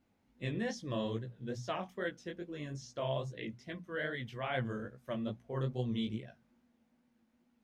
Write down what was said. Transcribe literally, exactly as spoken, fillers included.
In this mode, the software typically installs a temporary driver from the portable media.